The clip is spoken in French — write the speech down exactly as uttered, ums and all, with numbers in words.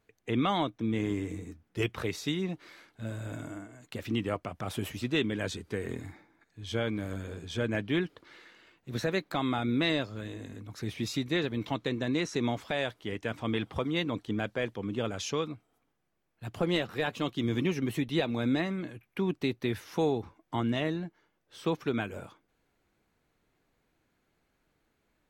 aimante mais dépressive, euh, qui a fini d'ailleurs par, par se suicider. Mais là, j'étais jeune, euh, jeune adulte. Et vous savez, quand ma mère euh, donc s'est suicidée, j'avais une trentaine d'années, c'est mon frère qui a été informé le premier, donc qui m'appelle pour me dire la chose. La première réaction qui m'est venue, je me suis dit à moi-même, tout était faux en elle, sauf le malheur.